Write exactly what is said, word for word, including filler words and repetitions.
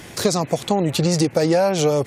Très important, on utilise des paillages